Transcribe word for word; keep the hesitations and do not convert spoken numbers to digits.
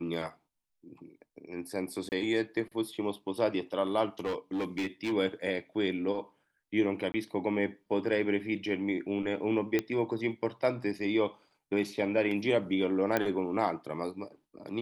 nel senso, se io e te fossimo sposati e tra l'altro l'obiettivo è, è quello, io non capisco come potrei prefiggermi un, un obiettivo così importante se io dovessi andare in giro a bighellonare con un'altra, ma, ma